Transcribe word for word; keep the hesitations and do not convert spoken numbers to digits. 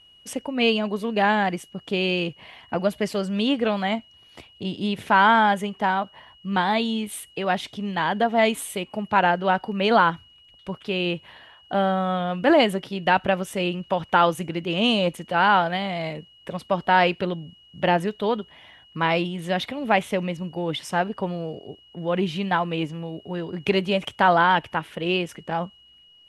você comer em alguns lugares, porque algumas pessoas migram, né? E, e fazem tal. Mas eu acho que nada vai ser comparado a comer lá. Porque, ahn, beleza, que dá pra você importar os ingredientes e tal, né? Transportar aí pelo Brasil todo. Mas eu acho que não vai ser o mesmo gosto, sabe? Como o o original mesmo, o, o ingrediente que tá lá, que tá fresco e tal.